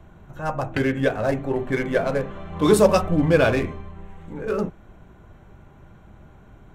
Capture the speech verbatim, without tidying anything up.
akabattereria agaikorokĩrĩria tũgĩcoka kumĩra rĩ